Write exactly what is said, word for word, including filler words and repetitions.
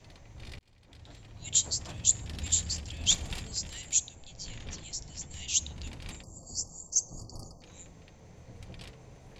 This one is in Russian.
Очень страшно, очень страшно. Мы не знаем, что мне делать. Если знаешь, что такое, мы не знаем, что это такое.